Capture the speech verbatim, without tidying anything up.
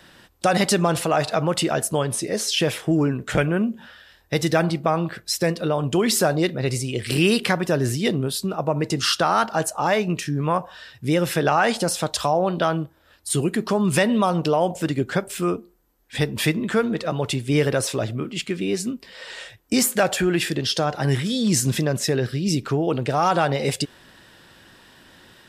Dann hätte man vielleicht Amotti als neuen C S-Chef holen können, hätte dann die Bank standalone durchsaniert, man hätte sie rekapitalisieren müssen, aber mit dem Staat als Eigentümer wäre vielleicht das Vertrauen dann zurückgekommen, wenn man glaubwürdige Köpfe hätten finden können. Mit Amotti wäre das vielleicht möglich gewesen. Ist natürlich für den Staat ein riesen finanzielles Risiko und gerade eine F D